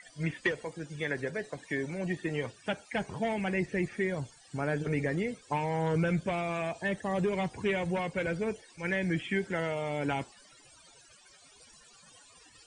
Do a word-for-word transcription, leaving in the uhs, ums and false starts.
Mister Fox qui gagne la diabète parce que, mon Dieu Seigneur, ça fait quatre ans, mal essaye faire. Moi, n'a jamais gagné. En même pas un quart d'heure après avoir appelé les autres, moi, un monsieur qui l'a